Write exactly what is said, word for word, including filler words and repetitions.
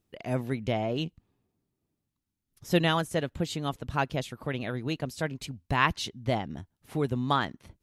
every day. So now instead of pushing off the podcast recording every week, I'm starting to batch them for the month.